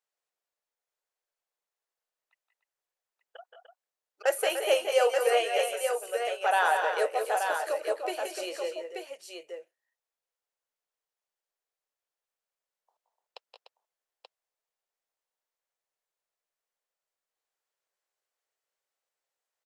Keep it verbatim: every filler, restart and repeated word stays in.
Mas você entendeu o que vem essa segunda temporada? Eu confesso que eu fiquei um pouco perdida. Um pouco perdida.